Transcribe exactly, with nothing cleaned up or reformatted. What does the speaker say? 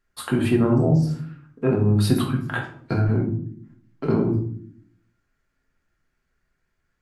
Parce que finalement, euh, ces trucs, euh, euh,